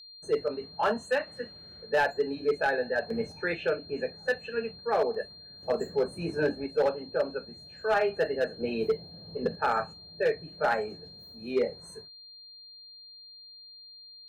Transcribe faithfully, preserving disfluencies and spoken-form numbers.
say from the onset that the Nevis Island administration is exceptionally proud of the Four Seasons resort in terms of the strides that it has made in the past thirty-five years.